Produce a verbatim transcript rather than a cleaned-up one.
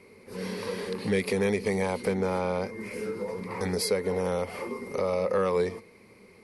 making anything happen uh, in the second half uh, early.